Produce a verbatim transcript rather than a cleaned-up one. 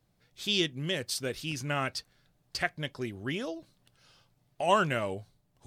he admits that he's not technically real. Arno,